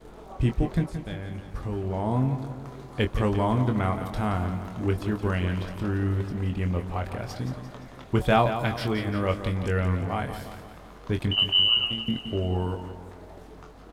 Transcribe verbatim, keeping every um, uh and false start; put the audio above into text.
People can spend prolonged, a prolonged amount of time with your brand through the medium of podcasting without actually interrupting their own life. They can or